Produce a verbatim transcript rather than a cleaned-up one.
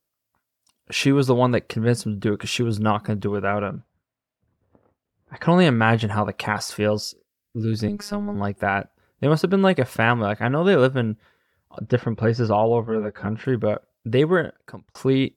she was the one that convinced him to do it because she was not going to do it without him. I can only imagine how the cast feels losing someone like that. They must have been like a family. Like, I know they live in different places all over the country, but they were complete